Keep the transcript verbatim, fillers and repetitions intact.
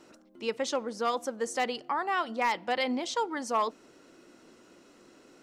The official results of the study aren't out yet, but initial results